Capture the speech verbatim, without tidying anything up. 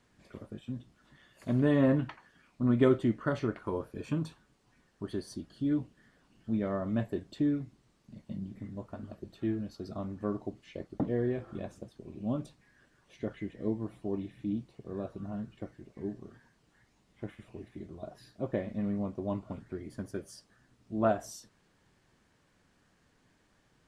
coefficient. And then when we go to pressure coefficient, which is C Q, we are on method two, and you can look on method two, and it says on vertical projected area. Yes, that's what we want. Structures over forty feet or less in height. Structures over. Structures forty feet or less. Okay, and we want the one point three since it's less